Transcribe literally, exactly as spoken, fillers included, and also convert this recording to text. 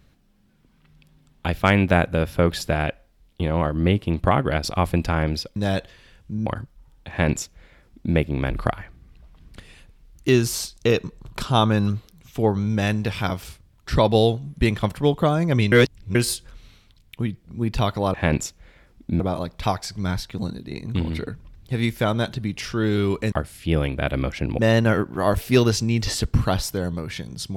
I find that the folks that, you know, are making progress oftentimes that more, hence making men cry. Is it common for men to have trouble being comfortable crying? I mean, there's we we talk a lot hence about like toxic masculinity in culture. Mm-hmm. Have you found that to be true? And are feeling that emotion more? Men are, are feel this need to suppress their emotions more.